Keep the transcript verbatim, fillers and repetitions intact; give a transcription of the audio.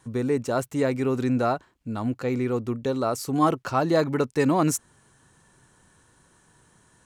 ಬೆಲೆ ಜಾಸ್ತಿಯಾಗಿರೋದ್ರಿಂದ ನಮ್ ಕೈಲಿರೋ ದುಡ್ಡೆಲ್ಲ ಸುಮಾರ್ ಖಾಲಿ ಆಗ್ಬಿಡತ್ತೇನೋ ಅನ್ಸ್ತಿದೆ.